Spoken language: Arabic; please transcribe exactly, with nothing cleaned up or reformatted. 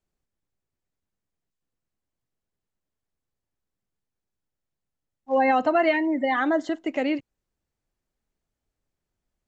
هو يعتبر يعني زي عمل شيفت كارير.